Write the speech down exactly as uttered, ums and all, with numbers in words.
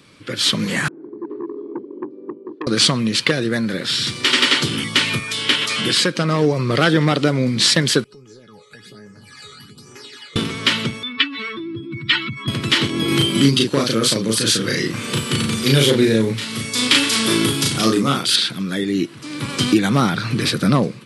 per somniare. De somnis cada divendres de set a nou amb Ràdio Mar d'Amunt cent set punt zero F M. vint-i-quatre hores al vostre servei. I no us oblideu, el dimarts amb l'Aili i la Mar de set a nou.